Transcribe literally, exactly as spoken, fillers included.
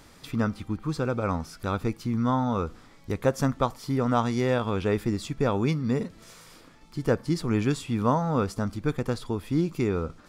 Filer un petit coup de pouce à la balance, car effectivement euh, il y a quatre cinq parties en arrière euh, j'avais fait des super wins, mais petit à petit sur les jeux suivants euh, c'était un petit peu catastrophique et euh,